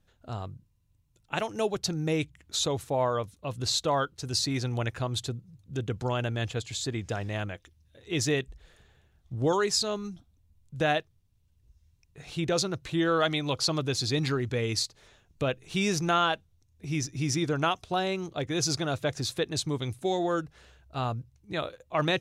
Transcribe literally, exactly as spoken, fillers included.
Um, I don't know what to make so far of, of the start to the season when it comes to the De Bruyne-Manchester City dynamic. Is it worrisome that he doesn't appear? I mean, look, some of this is injury-based, but he is not – he's he's either not playing, like this is going to affect his fitness moving forward. Um, you know, are